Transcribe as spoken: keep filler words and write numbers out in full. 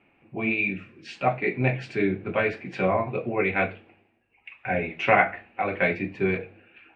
we've stuck it next to the bass guitar that already had a track allocated to it,